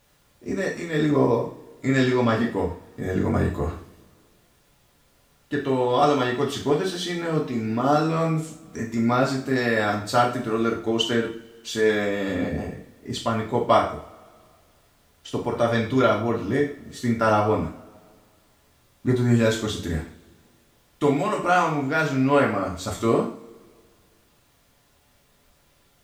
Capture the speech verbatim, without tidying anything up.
Είναι, είναι, λίγο, είναι λίγο μαγικό. Είναι λίγο μαγικό. Και το άλλο μαγικό της υπόθεσης είναι ότι μάλλον ετοιμάζεται Uncharted Roller Coaster σε ισπανικό πάρκο. Στο Portaventura World, λέει, στην Ταραγώνα. Για το δύο χιλιάδες είκοσι τρία. Το μόνο πράγμα που μου βγάζει νόημα σε αυτό